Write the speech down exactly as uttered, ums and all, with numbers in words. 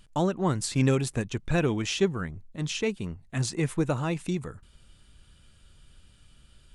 All at once he noticed that Geppetto was shivering and shaking as if with a high fever.